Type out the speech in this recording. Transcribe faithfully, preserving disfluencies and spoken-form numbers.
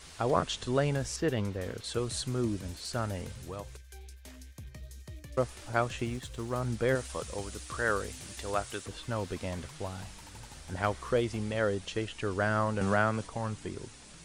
I watched Lena sitting there, so smooth and sunny, well, how she used to run barefoot over the prairie until after the snow began to fly, and how Crazy Mary chased her round and round the cornfield,